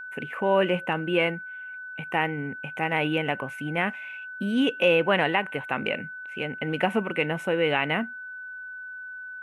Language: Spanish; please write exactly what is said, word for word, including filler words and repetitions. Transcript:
frijoles también están, están ahí en la cocina. Y eh, bueno, lácteos también, ¿sí? En, en mi caso porque no soy vegana.